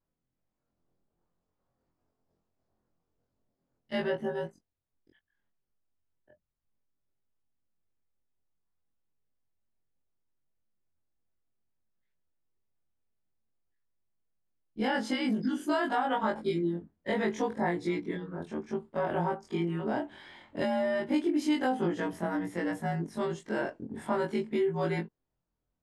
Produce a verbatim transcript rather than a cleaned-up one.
Evet, evet. Ya şey Ruslar daha rahat geliyor. Evet, çok tercih ediyorlar. Çok çok daha rahat geliyorlar. Ee, peki bir şey daha soracağım sana mesela. Sen sonuçta fanatik bir voleybol